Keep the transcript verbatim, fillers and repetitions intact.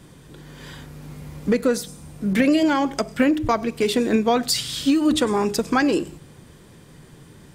Because bringing out a print publication involves huge amounts of money.